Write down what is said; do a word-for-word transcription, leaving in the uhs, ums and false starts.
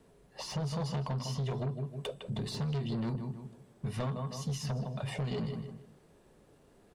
cinq cent cinquante-six route de Saint-Gavino, vingt, six cents à Furiani